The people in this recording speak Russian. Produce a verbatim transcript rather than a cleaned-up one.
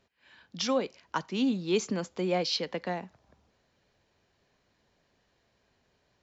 Джой, а ты и есть настоящая такая.